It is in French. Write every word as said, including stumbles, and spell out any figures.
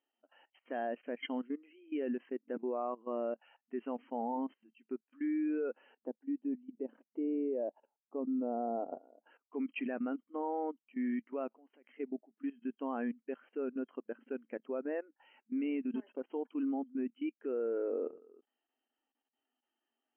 Ça, ça change une vie, le fait d'avoir euh, des enfants. Tu peux plus, euh, t'as plus de liberté euh, comme euh, comme tu l'as maintenant. Tu dois consacrer beaucoup plus de temps à une personne, autre personne qu'à toi-même. Mais de toute ouais. façon, tout le monde me dit que